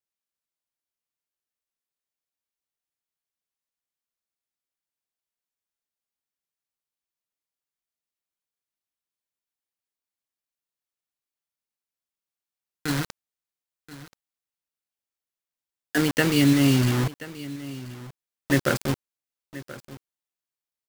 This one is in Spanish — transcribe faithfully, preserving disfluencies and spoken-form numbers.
A mí también me, a mí también me, me pasó, me pasó.